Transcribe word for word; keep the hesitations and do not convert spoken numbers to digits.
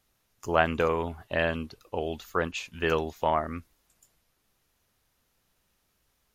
Glandeau and Old French Ville Farm.